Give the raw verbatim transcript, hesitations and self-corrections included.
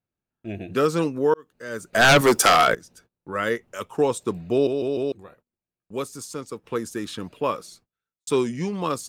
mm-hmm. doesn't work as advertised, right, across the board, right. what's the sense of PlayStation Plus? So you must